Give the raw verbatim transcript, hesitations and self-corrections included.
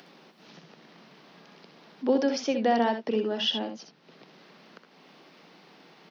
Буду всегда рад приглашать.